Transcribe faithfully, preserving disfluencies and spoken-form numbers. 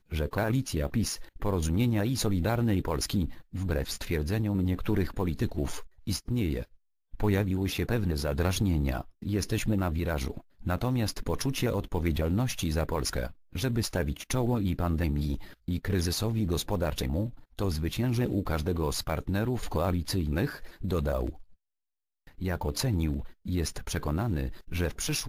że koalicja PiS, Porozumienia i Solidarnej Polski, wbrew stwierdzeniom niektórych polityków, istnieje. Pojawiły się pewne zadrażnienia, jesteśmy na wirażu, natomiast poczucie odpowiedzialności za Polskę, żeby stawić czoło i pandemii, i kryzysowi gospodarczemu, to zwycięży u każdego z partnerów koalicyjnych, dodał. Jak ocenił, jest przekonany, że w przyszłym